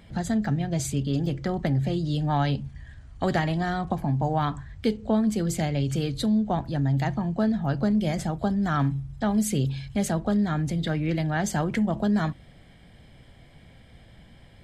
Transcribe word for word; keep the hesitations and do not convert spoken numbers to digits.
發生咁樣嘅事件亦都並非意外。澳大利亞國防部話，激光照射嚟自中國人民解放軍海軍嘅一艘軍艦，當時一艘軍艦正在與另外一艘中國軍艦